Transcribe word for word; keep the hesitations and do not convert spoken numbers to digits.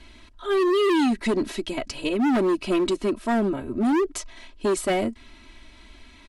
"I knew you couldn't forget him when you came to think for a moment," he said.